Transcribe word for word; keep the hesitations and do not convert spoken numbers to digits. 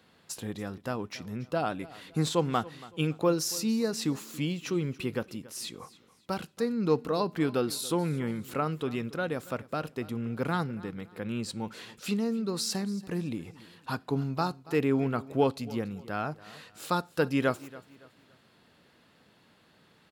nostre realtà occidentali, insomma, in qualsiasi ufficio impiegatizio, partendo proprio dal sogno infranto di entrare a far parte di un grande meccanismo, finendo sempre lì, a combattere una quotidianità fatta di raff-